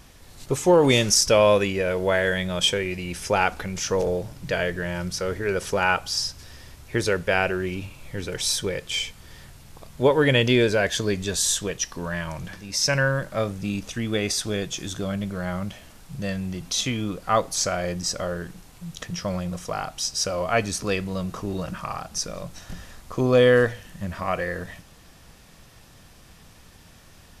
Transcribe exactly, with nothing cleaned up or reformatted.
Before we install the uh, wiring, I'll show you the flap control diagram. So here are the flaps, here's our battery, here's our switch. What we're going to do is actually just switch ground. The center of the three-way switch is going to ground, then the two outsides are controlling the flaps. So I just label them cool and hot. So cool air and hot air.